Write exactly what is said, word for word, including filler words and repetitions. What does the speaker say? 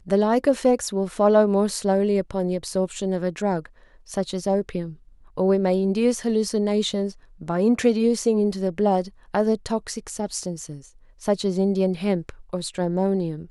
The like effects will follow more slowly upon the absorption of a drug, such as opium, or we may induce hallucinations by introducing into the blood other toxic substances, such as Indian hemp or stramonium,